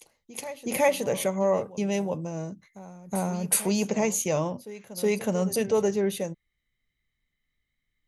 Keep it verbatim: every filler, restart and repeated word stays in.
一开始一开始的时候，因为我们呃厨艺不太行，所以可能最多的就是选